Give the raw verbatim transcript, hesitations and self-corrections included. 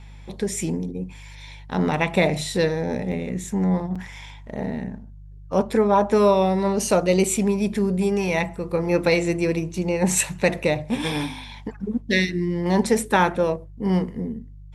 molto simili a Marrakech. eh, sono, eh, ho trovato, non lo so, delle similitudini, ecco, col mio paese di origine, non so perché. Non c'è non c'è stato. Mm, mm.